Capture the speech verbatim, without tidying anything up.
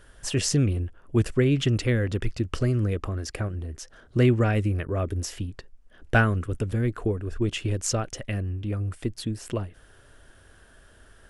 Mister Simeon, with rage and terror depicted plainly upon his countenance, lay writhing at Robin's feet, bound with the very cord with which he had sought to end young Fitzooth's life.